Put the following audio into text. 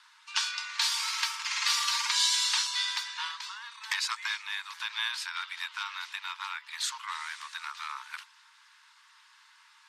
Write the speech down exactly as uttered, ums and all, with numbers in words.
Esaten dutenez, hedabidetan dena da gezurra edo dena da